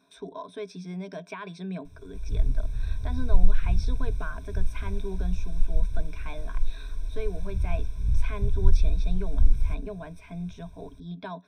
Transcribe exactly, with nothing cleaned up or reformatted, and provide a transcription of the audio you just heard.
处哦，所以其实那个家里是没有隔间的。但是呢，我还是会把这个餐桌跟书桌分开来，所以我会在餐桌前先用完餐，用完餐之后移到